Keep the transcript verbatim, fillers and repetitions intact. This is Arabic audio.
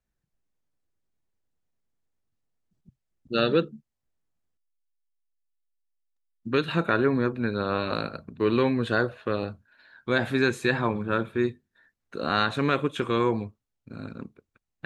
ده بيض- بيضحك عليهم يا ابني، ده بيقول لهم مش عارف آه، رايح فيزا السياحة ومش عارف ايه، آه، عشان ما ياخدش غرامة. آه،